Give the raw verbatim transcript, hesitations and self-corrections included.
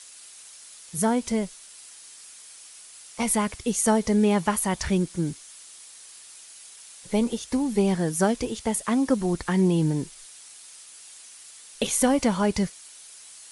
Sollte. Er sagt, ich sollte mehr Wasser trinken. Wenn ich du wäre, sollte ich das Angebot annehmen. Ich sollte heute